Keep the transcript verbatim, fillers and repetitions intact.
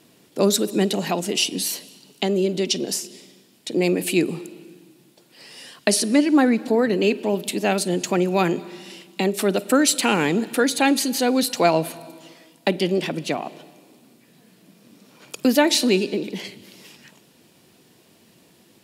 those with mental health issues, and the Indigenous, to name a few. I submitted my report in April of two thousand twenty-one, and for the first time, first time since I was twelve, I didn't have a job. It was actually,